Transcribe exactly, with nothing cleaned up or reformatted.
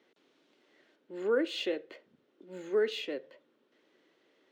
Worship, worship.